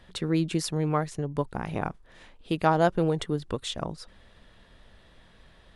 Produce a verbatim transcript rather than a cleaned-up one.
to read you some remarks in a book I have. He got up and went to his bookshelves.